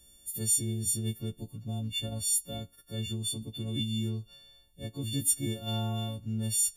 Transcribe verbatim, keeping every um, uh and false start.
Jste si zvykli, pokud mám čas, tak každou sobotu nový díl, jako vždycky, a dnes